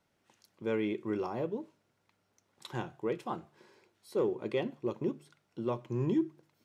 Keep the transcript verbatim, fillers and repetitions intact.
very reliable. Ah, great fun. So again, Locknoops, Locknoop